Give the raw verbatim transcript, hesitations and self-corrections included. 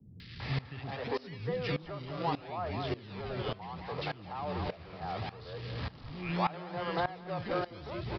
And if you say there's just one light, it's really on for the mentality that we have for this. Why do we never mask up during the season?